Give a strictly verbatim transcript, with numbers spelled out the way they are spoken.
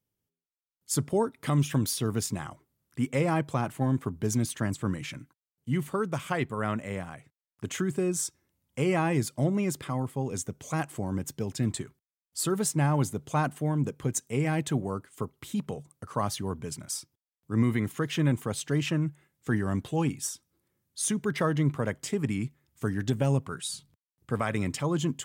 Support comes from ServiceNow, the A I platform for business transformation. You've heard the hype around A I. The truth is, A I is only as powerful as the platform it's built into. ServiceNow is the platform that puts A I to work for people across your business, removing friction and frustration for your employees, supercharging productivity for your developers, providing intelligent